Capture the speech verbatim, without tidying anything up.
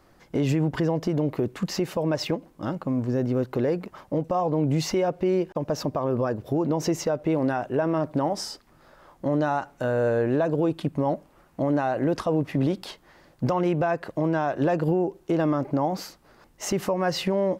Et je vais vous présenter donc toutes ces formations, hein, comme vous a dit votre collègue. On part donc du C A P en passant par le bac pro. Dans ces C A P, on a la maintenance, on a euh, l'agroéquipement, on a le travaux publics. Dans les bacs, on a l'agro et la maintenance. Ces formations